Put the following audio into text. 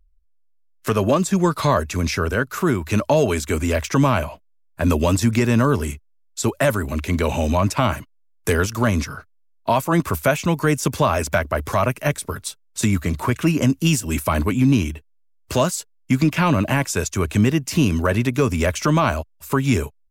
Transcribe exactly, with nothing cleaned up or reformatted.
For the ones who work hard to ensure their crew can always go the extra mile, and the ones who get in early so everyone can go home on time, there's Grainger, offering professional-grade supplies backed by product experts so you can quickly and easily find what you need. Plus, you can count on access to a committed team ready to go the extra mile for you.